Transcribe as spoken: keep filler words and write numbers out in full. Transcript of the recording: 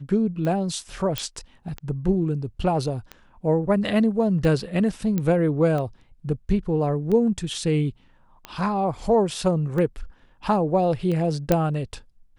good lance thrust at the bull in the plaza, or when anyone does anything very well, the people are wont to say, "How whoreson rip, how well he has done it."